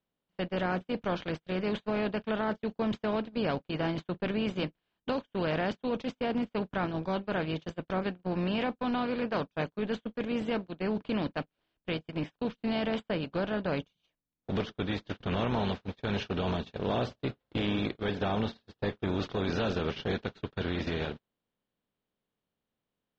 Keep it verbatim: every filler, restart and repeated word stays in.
Federaciji prošle srijede usvojio deklaraciju u kojom se odbija ukidanje supervizije, dok su u er es u oči sjednice Upravnog odbora Vijeća za provedbu mira ponovili da očekuju da supervizija bude ukinuta. Predsjednik Skupštine er es-a Igor Radojičić. U Brčkom distriktu normalno funkcionišu domaće vlasti i već davno su stekli uslovi za završetak supervizije.